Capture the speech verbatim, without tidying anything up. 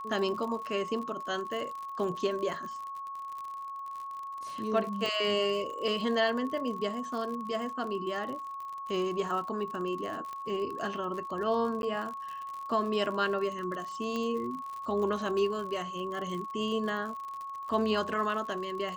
también como que es importante con quién viajas. Sí, Porque eh, generalmente mis viajes son viajes familiares. Eh, viajaba con mi familia eh, alrededor de Colombia, con mi hermano viajé en Brasil, con unos amigos viajé en Argentina, con mi otro hermano también viajé